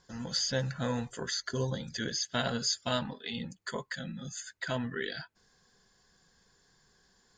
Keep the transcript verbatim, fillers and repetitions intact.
John was sent home for schooling to his father's family in Cockermouth, Cumbria.